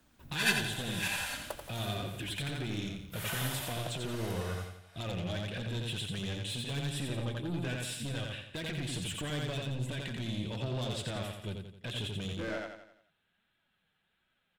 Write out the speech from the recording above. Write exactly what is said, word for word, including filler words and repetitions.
I would just think uh, there's got to be a trend sponsor, or I don't know. I, I, that's just me. I just, I just see that. I'm like, ooh, that's, you know, that could be subscribe buttons. That could be a whole lot of stuff. But that's just me. Yeah.